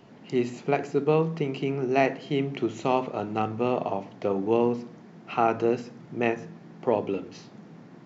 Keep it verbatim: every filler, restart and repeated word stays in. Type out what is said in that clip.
his flexible thinking led him to solve a number of the world's hardest math problems